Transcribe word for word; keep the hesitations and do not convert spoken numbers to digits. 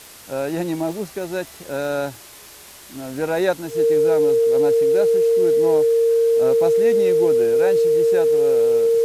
я не могу сказать. Вероятность этих заморозков, она всегда существует, но последние годы, раньше десятого